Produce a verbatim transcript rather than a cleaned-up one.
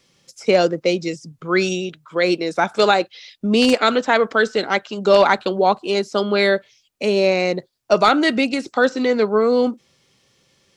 tell that they just breed greatness. I feel like me, I'm the type of person I can go, I can walk in somewhere, and if I'm the biggest person in the room,